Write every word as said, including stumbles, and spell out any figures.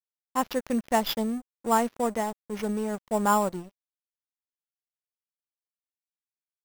After confession, life or death is a mere formality.